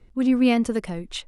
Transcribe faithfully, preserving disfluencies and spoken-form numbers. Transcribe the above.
Will you re-enter the coach?